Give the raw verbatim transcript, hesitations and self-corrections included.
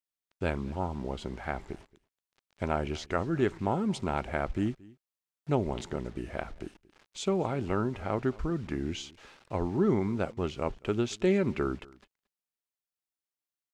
then Mom wasn't happy. And I discovered if Mom's not happy, no one's going to be happy. So I learned how to produce a room that was up to the standard.